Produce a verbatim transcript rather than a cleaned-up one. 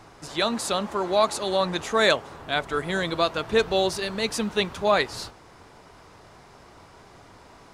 His young son for walks along the trail. After hearing about the pit bulls, it makes him think twice.